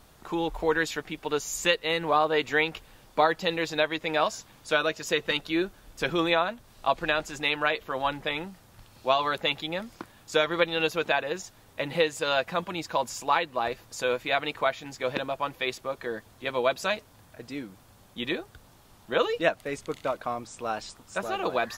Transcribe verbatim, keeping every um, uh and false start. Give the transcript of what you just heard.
cool quarters for people to sit in while they drink, bartenders and everything else. So I'd like to say thank you to Julian. I'll pronounce his name right for one thing while we're thanking him. So everybody knows what that is. And his uh, company is called Slide Life. So if you have any questions, go hit him up on Facebook. Or do you have a website? I do. You do? Really? Yeah, facebook dot com slash That's not a website.